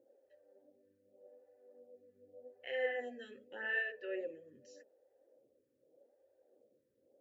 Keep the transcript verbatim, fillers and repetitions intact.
En dan uit door je mond.